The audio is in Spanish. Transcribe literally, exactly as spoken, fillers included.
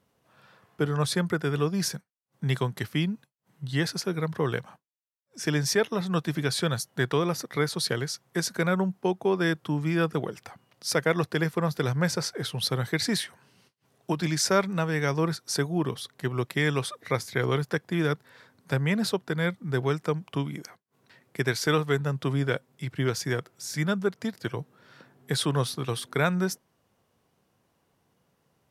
Pero no siempre te lo dicen, ni con qué fin, y ese es el gran problema. Silenciar las notificaciones de todas las redes sociales es ganar un poco de tu vida de vuelta. Sacar los teléfonos de las mesas es un sano ejercicio. Utilizar navegadores seguros que bloqueen los rastreadores de actividad también es obtener de vuelta tu vida. Que terceros vendan tu vida y privacidad sin advertírtelo es uno de los grandes